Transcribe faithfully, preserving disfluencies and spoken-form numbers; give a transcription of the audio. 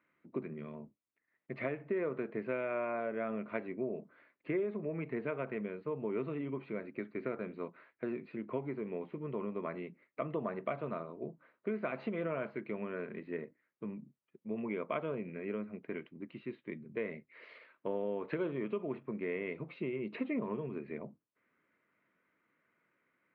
있거든요. 잘 때 어떤 대사량을 가지고 계속 몸이 대사가 되면서 뭐 여섯 일곱 시간씩 계속 대사가 되면서 사실 거기서 뭐 수분도 어느 정도 많이 땀도 많이 빠져나가고 그래서 아침에 일어났을 경우는 이제 좀 몸무게가 빠져있는 이런 상태를 좀 느끼실 수도 있는데 어 제가 이제 여쭤보고 싶은 게 혹시 체중이 어느 정도 되세요?